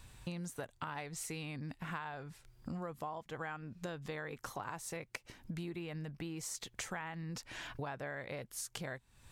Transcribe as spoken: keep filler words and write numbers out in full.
Games that I've seen have revolved around the very classic Beauty and the Beast trend, whether it's character